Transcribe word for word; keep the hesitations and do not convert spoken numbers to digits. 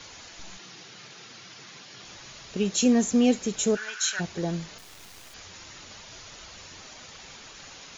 Причина смерти Чарли Чаплин.